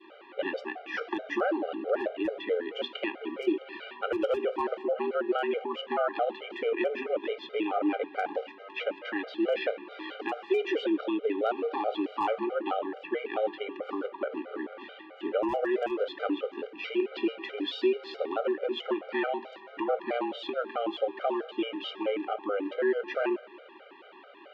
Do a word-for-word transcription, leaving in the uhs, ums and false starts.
That's that tremblin' with the interior just can't be beat. Understood, you'll find a four hundred ninety horsepower L T two engine with eight-speed automatic paddle shift transmission. Now, features include the eleven thousand five hundred dollars three L T preferred equipment group. If you don't already know, this comes with the G T two seats, the leather instrument panel, door panel, center console, color keys, main upper interior trim,